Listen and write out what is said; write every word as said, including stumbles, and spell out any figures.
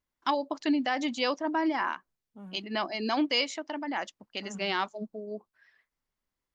A oportunidade de eu trabalhar. Ele Aham. não ele não deixa eu trabalhar, tipo, porque eles Aham. ganhavam por